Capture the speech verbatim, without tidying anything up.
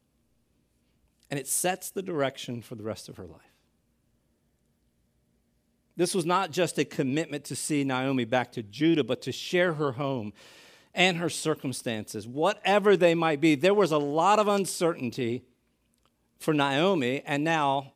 And it sets the direction for the rest of her life. This was not just a commitment to see Naomi back to Judah, but to share her home and her circumstances, whatever they might be. There was a lot of uncertainty for Naomi, and now